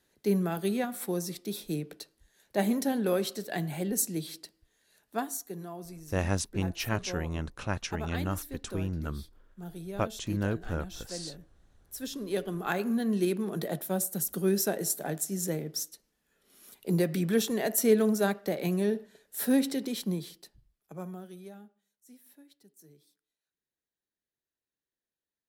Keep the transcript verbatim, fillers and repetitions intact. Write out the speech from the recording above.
den Maria vorsichtig hebt. Dahinter leuchtet ein helles Licht. Was genau sie There has been chattering and clattering enough between them, but to no purpose. Zwischen ihrem eigenen Leben und etwas, das größer ist als sie selbst. In der biblischen Erzählung sagt der Engel, fürchte dich nicht. Aber Maria, sie fürchtet sich.